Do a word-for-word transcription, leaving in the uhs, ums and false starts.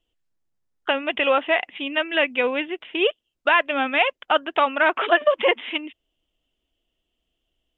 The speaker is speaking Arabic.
قمة الوفاء في نملة اتجوزت فيه، بعد ما مات قضت عمرها كله تدفن.